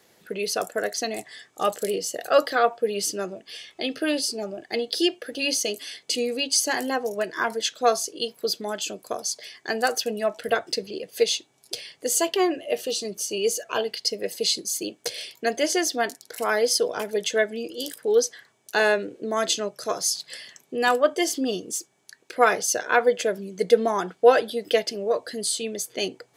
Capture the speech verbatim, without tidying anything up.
produce all products anyway. I'll produce it. Okay, I'll produce another one. And you produce another one. And you keep producing till you reach a certain level when average cost equals marginal cost. And that's when you're productively efficient. The second efficiency is allocative efficiency. Now this is when price or average revenue equals um, marginal cost. Now what this means, price, so average revenue, the demand, what you're getting, what consumers think.